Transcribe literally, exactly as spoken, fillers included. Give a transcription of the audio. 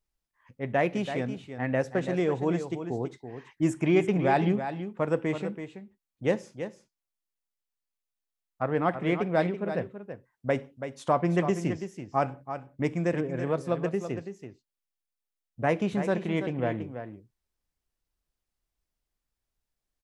A dietitian, and especially a holistic coach, is creating value for the patient. Yes, yes. Are we not creating value for them by by stopping the disease or or making the reversal of the disease? Dietitians are creating value.